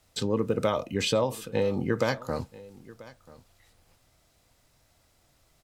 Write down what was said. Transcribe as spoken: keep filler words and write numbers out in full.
a little bit about yourself and your background.